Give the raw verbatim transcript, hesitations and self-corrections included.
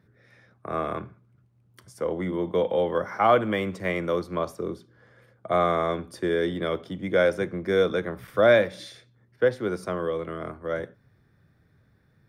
Um, so we will go over how to maintain those muscles um, to, you know, keep you guys looking good, looking fresh, especially with the summer rolling around, right?